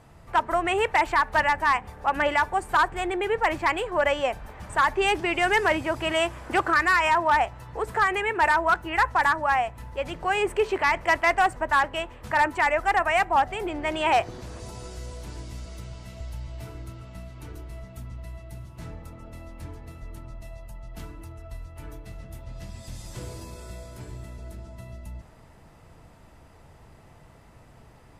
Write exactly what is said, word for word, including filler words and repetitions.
कपड़ों में ही पेशाब कर रखा है और महिला को सांस लेने में भी परेशानी हो रही है। साथ ही एक वीडियो में मरीजों के लिए जो खाना आया हुआ है उस खाने में मरा हुआ कीड़ा पड़ा हुआ है। यदि कोई इसकी शिकायत करता है तो अस्पताल के कर्मचारियों का रवैया बहुत ही निंदनीय है।